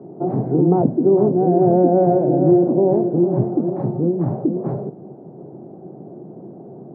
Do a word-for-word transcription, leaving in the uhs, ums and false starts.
مصدومه میخوام